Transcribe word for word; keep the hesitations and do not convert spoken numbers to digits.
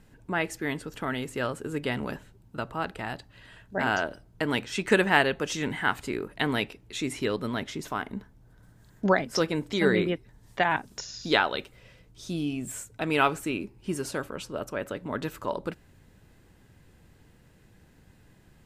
my experience with torn A C Ls is again with the podcat. Right. Uh, and like she could have had it, but she didn't have to. And like she's healed and like she's fine. Right. So like in theory. So maybe that. Yeah, like he's, I mean, obviously he's a surfer, so that's why it's like more difficult. But